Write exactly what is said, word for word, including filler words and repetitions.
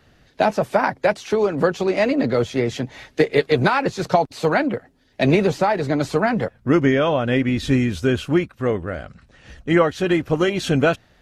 That's a fact. That's true in virtually any negotiation. If not, it's just called surrender. And neither side is going to surrender. Rubio on A B C's This Week program. New York City police invest.